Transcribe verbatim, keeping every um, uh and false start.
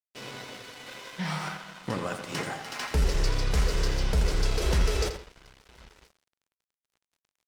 We're left here.